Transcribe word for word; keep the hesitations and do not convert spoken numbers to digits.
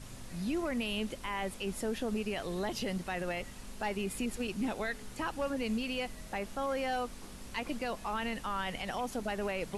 You were named as a social media legend, by the way, by the C-Suite Network, Top Woman in Media by Folio. I could go on and on. And also, by the way,